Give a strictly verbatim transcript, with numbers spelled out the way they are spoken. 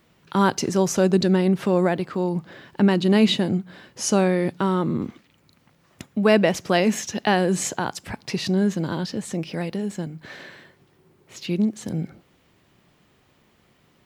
art is also the domain for radical imagination. So um, we're best placed as arts practitioners and artists and curators and students and